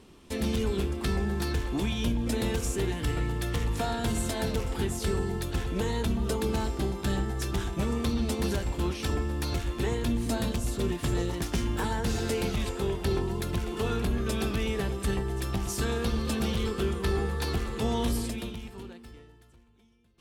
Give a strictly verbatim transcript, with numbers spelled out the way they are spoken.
Le coup, oui, persévérer face à l'oppression, même dans la tempête, nous nous accrochons, même face aux défaites, aller jusqu'au bout, relever la tête, se tenir debout, poursuivre la quête.